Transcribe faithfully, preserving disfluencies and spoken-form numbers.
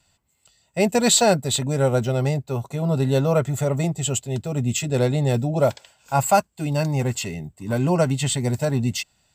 È interessante seguire il ragionamento che uno degli allora più ferventi sostenitori di C della linea dura ha fatto in anni recenti, l'allora vice segretario di C